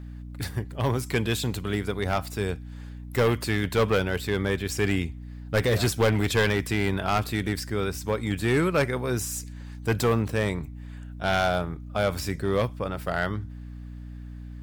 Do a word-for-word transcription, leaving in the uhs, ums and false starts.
almost conditioned to believe that we have to go to Dublin or to a major city. Like, yeah. It's just when we turn eighteen, after you leave school, this is what you do. Like, it was the done thing. Um, I obviously grew up on a farm.